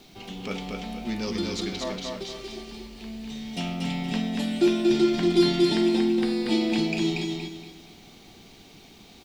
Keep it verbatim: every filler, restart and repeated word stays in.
But, but, but we know the those guitar parts.